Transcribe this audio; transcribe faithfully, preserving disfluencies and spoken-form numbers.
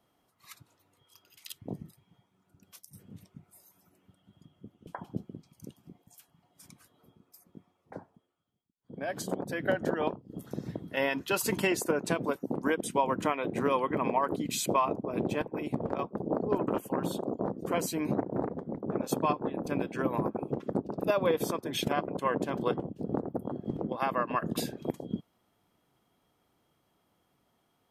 Next, we'll take our drill, and just in case the template rips while we're trying to drill, we're going to mark each spot by gently, well, a little bit of force, pressing in the spot we intend to drill on. That way, if something should happen to our template, we'll have our marks.